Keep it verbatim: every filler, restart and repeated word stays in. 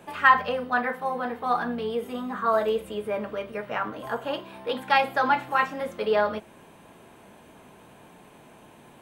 Have a wonderful, wonderful, amazing holiday season with your family, okay? Thanks guys so much for watching this video.